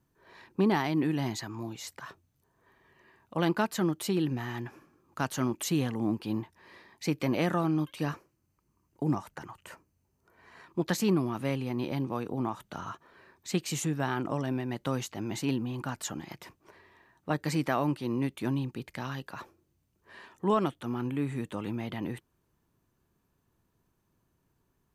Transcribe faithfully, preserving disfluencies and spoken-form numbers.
Minä en yleensä muista. Olen katsonut silmään, katsonut sieluunkin, sitten eronnut ja unohtanut. Mutta sinua, veljeni, en voi unohtaa, siksi syvään olemme me toistemme silmiin katsoneet, vaikka siitä onkin nyt jo niin pitkä aika. Luonnottoman lyhyt oli meidän yhteyttä.